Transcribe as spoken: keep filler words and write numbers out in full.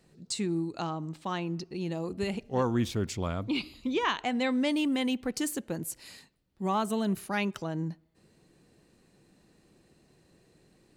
to um, find, you know, the... Or a research lab. Yeah, and there are many, many participants. Rosalind Franklin